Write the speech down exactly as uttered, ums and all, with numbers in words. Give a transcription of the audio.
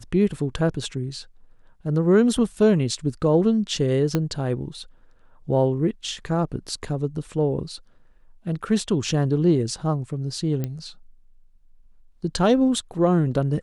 with beautiful tapestries, and the rooms were furnished with golden chairs and tables, while rich carpets covered the floors, and crystal chandeliers hung from the ceilings. The tables groaned under